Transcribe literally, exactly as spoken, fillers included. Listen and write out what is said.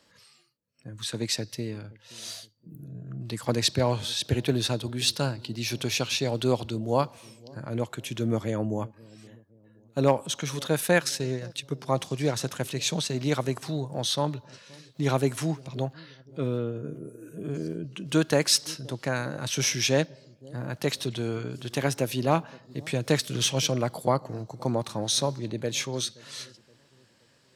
Vous savez que c'était euh, des grandes expériences spirituelles de saint Augustin qui dit « Je te cherchais en dehors de moi, alors que tu demeurais en moi ». Alors, ce que je voudrais faire, c'est un petit peu pour introduire à cette réflexion, c'est lire avec vous ensemble, lire avec vous, pardon, euh, euh, deux textes donc à, à ce sujet, un texte de, de Thérèse d'Avila et puis un texte de Saint Jean de la Croix qu'on qu'on commentera ensemble. Il y a des belles choses